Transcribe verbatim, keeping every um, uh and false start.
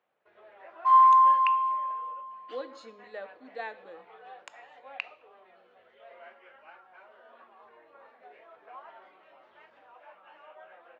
Wo dzim le Kudagbe.